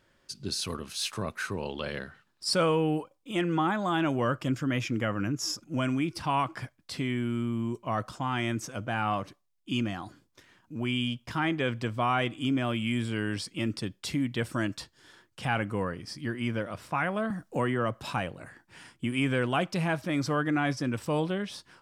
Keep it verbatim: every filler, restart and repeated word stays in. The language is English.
this sort of structural layer? So in my line of work, information governance, when we talk to our clients about email, we kind of divide email users into two different categories. You're either a filer or you're a piler. You either like to have things organized into folders